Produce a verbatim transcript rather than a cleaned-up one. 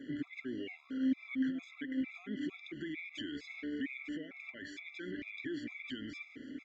conflict of the ages, being fought by Satan, his legions,